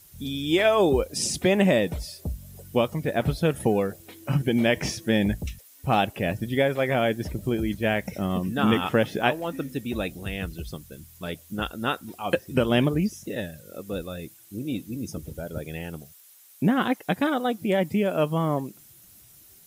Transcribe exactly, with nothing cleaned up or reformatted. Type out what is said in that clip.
Yo, Spinheads. Welcome to episode four of the Next Spin podcast. Did you guys like how I just completely jacked um, nah, Nick Fresh? I, I want them to be like lambs or something. Like, not not obviously. The, the Lamelies? Yeah, but like, we need we need something better, like an animal. Nah, I, I kind of like the idea of, um,